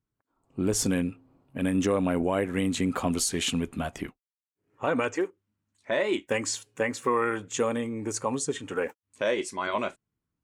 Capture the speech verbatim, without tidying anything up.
listen in, and enjoy my wide-ranging conversation with Matthew. Hi, Matthew. Hey. Thanks, thanks for joining this conversation today. Hey, it's my honor.